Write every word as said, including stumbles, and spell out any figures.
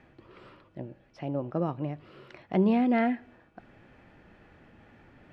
ชายหนุ่มก็บอกเนี่ยอันเนี้ยนะ